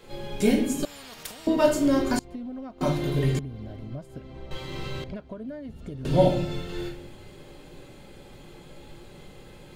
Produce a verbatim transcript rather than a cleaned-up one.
幻想討伐の証というものが獲得できるようになります。これなんですけれども、